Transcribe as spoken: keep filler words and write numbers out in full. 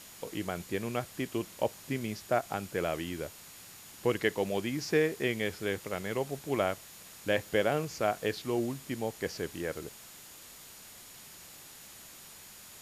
y mantiene una actitud optimista ante la vida. Porque como dice en el refranero popular, la esperanza es lo último que se pierde.